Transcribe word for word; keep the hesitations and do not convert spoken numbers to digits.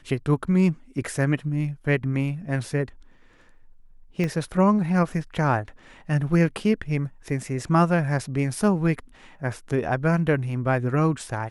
She took me, examined me, fed me, and said, "He is a strong, healthy child, and we'll keep him since his mother has been so wicked as to abandon him by the roadside.